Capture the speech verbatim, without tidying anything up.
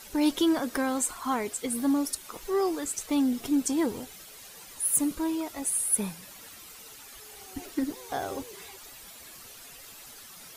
Breaking a girl's heart is the most cruelest thing you can do. Simply a sin. Oh.